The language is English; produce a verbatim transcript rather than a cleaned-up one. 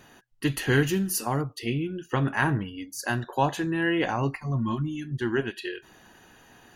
Detergents are obtained from amides and quaternary alkylammonium derivative.